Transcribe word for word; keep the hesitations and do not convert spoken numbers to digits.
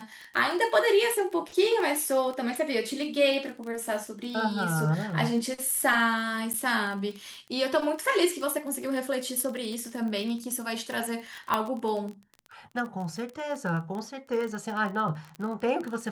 Ainda poderia ser um pouquinho mais solta, mas sabe, eu te liguei pra conversar sobre isso, a Aham. gente sai, sabe? E eu tô muito feliz que você conseguiu refletir sobre isso também e que isso vai te trazer algo bom. Não, com certeza, com certeza, assim, ai, não, não tem o que você